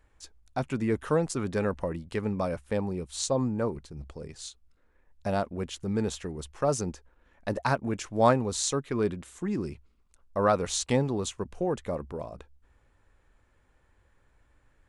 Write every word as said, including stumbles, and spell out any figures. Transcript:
After the occurrence of a dinner party given by a family of some note in the place, and at which the minister was present, and at which wine was circulated freely, a rather scandalous report got abroad.